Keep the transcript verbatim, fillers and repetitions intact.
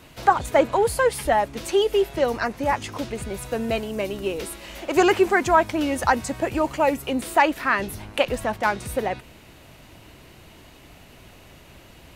But they've also served the T V, film and theatrical business for many, many years. If you're looking for a dry cleaners and to put your clothes in safe hands, get yourself down to Celeb.